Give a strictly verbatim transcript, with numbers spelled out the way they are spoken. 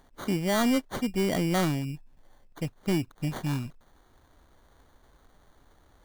She wanted to be alone to think this out.